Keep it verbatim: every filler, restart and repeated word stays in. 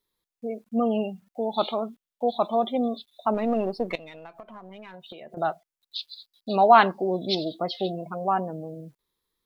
เฮ้ย มึง กูขอโทษ กูขอโทษที่ ทำให้มึงรู้สึกอย่างงั้น แล้วก็ทำให้งานเสีย แต่แบบ เมื่อวานกูอยู่ประชุมทั้งวันน่ะมึง